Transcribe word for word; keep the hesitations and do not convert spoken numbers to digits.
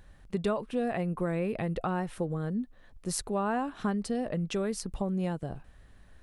The doctor and Grey and I for one, the squire, Hunter and Joyce upon the other.